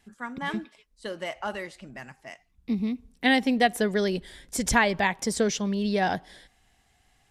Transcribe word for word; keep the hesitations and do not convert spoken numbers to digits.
from them mm-hmm. so that others can benefit. Mm-hmm. And I think that's a really, to tie it back to social media,